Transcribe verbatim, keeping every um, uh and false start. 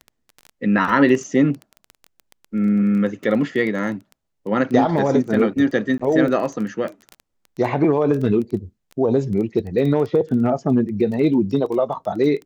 ان عامل السن ما تتكلموش فيها يا جدعان. هو انا يا عم هو اتنين وتلاتين لازم سنه يقول كده. و32 سنه هو ده اصلا مش وقت. يا حبيبي هو لازم يقول كده. هو لازم يقول كده لان هو شايف ان اصلا الجماهير والدنيا كلها ضغط عليه